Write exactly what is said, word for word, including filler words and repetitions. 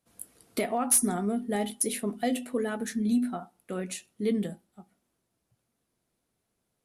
Der Ortsname leitet sich vom altpolabischen "lipa", deutsch „Linde", ab.